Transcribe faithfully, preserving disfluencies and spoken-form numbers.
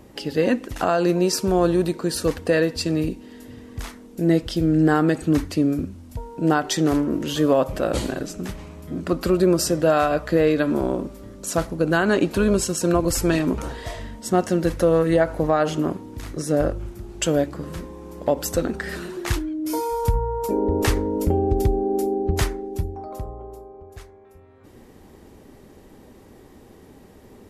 red, ali nismo ljudi koji su opterećeni nekim nametnutim načinom života, ne znam. Potrudimo se da kreiramo svakoga dana i trudimo se da se mnogo smejemo. Smatram da je to jako važno za čovekov opstanak.